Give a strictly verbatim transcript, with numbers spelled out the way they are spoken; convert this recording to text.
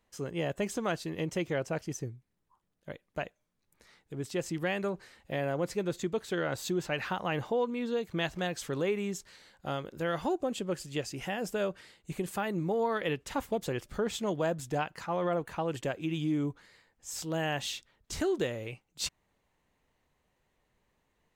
Excellent. Yeah, thanks so much, and, and take care. I'll talk to you soon. All right, bye. It was Jesse Randall, and uh, once again, those two books are uh, Suicide Hotline Hold Music, Mathematics for Ladies. Um, there are a whole bunch of books that Jesse has, though. You can find more at a tough website. It's personalwebs.coloradocollege.edu slash tilde